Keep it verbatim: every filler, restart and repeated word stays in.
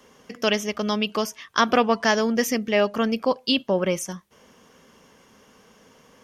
sectores económicos han provocado un desempleo crónico y pobreza.